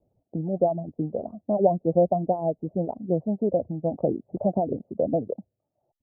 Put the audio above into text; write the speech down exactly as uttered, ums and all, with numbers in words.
离目标蛮近的啦。那网址会放在资讯栏，有兴趣的听众可以去看看脸书的内容。